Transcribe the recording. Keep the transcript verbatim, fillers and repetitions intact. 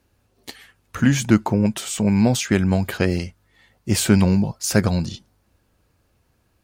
Plus de comptes sont mensuellement créés, et ce nombre s'agrandit.